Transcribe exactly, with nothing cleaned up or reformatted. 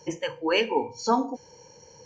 este juego son